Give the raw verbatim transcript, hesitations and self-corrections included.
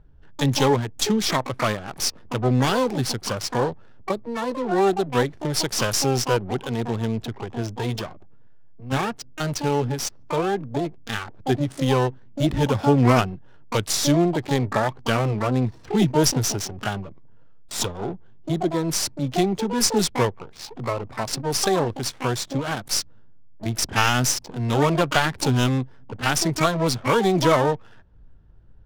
and Joe had two Shopify apps that were mildly successful, but neither were the breakthrough successes that would enable him to quit his day job. Not until his third big app did he feel he'd hit a home run, but soon became bogged down running three businesses in tandem. So he began speaking to business brokers about a possible sale of his first two apps. Weeks passed, and no one got back to him. The passing time was hurting Joe,